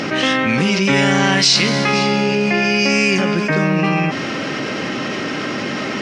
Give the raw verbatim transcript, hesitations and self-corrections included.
मेरी आशिकी अब तुम